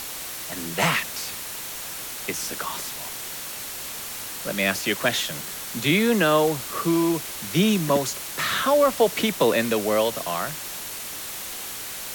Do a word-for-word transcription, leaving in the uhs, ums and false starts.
And that is the gospel. Let me ask you a question. Do you know who the most powerful people in the world are?